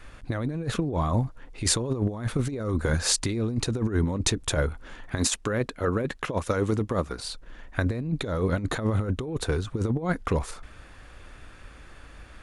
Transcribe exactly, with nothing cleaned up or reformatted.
Now in a little while he saw the wife of the ogre steal into the room on tiptoe, and spread a red cloth over the brothers, and then go and cover her daughters with a white cloth.